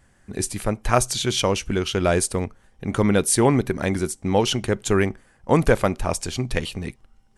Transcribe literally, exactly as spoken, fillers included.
ist die fantastische schauspielerische Leistung in Kombination mit dem eingesetzten Motion Capturing und der fantastischen Technik.